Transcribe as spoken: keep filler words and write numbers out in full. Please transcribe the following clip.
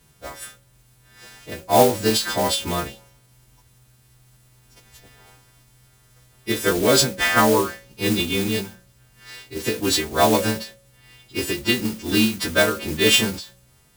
And all of this costs money. If there wasn't power in the union, if it was irrelevant, if it didn't lead to better conditions,